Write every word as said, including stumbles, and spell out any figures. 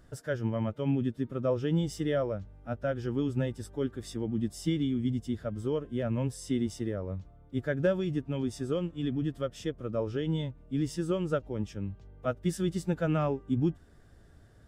Расскажем вам о том, будет ли продолжение сериала, а также вы узнаете, сколько всего будет серий, увидите их обзор и анонс серии сериала. И когда выйдет новый сезон, или будет вообще продолжение, или сезон закончен. Подписывайтесь на канал, и будь